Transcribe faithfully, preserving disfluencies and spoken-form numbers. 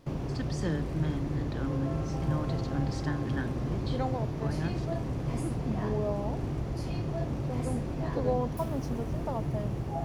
Just observe men and omens in order to understand the language. 이런 건 어때? 뭐야? 그거 타면 진짜 찐따 같아.